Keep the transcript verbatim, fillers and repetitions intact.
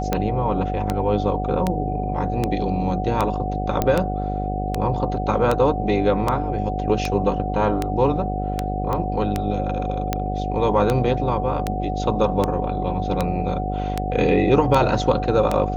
سليمة ولا فيها حاجة بايظة أو كده، وبعدين بيقوم موديها على خط التعبئة. تمام، خط التعبئة دوت بيجمعها، بيحط الوش والظهر بتاع البوردة. تمام، وال اسمه ده، وبعدين بيطلع بقى بيتصدر بره بقى، اللي هو مثلا آه، يروح بقى الأسواق كده بقى